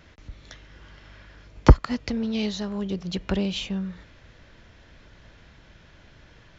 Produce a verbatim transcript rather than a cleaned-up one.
так это меня и заводит в депрессию